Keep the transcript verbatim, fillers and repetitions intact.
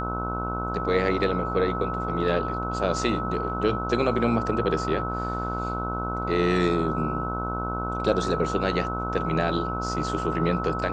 Te puedes ir a lo mejor ahí con tu familia. O sea, sí, yo, yo tengo una opinión bastante parecida. Eh, claro, si la persona ya es terminal, si su sufrimiento es tan